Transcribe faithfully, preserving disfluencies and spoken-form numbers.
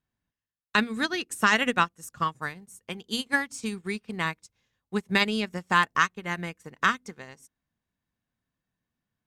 I'm really excited about this conference and eager to reconnect with many of the F A T academics and activists